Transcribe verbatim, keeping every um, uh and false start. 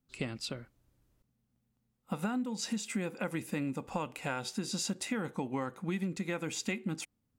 Cancer. A Vandal's History of Everything, the podcast, is a satirical work weaving together statements